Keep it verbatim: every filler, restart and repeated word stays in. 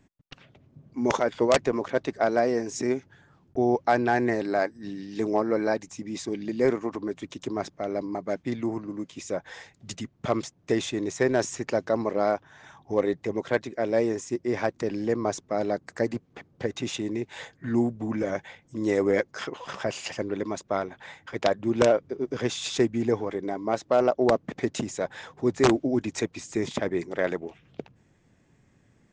Mokgatlo wa Democratic Alliance o ananela lengolo la ditsebiso le le rometswe ke masepala mabapi le ho lokisa di-pump station. Sena se tla ka mora hore Democratic Alliance e hatelle masepala ka di-petition le ho bula nyewe kgahlano le masepala. Re tla dula re shebile hore na masepala o a phethisa ho tseo o di tshepisitseng tjhabeng. Re a leboha.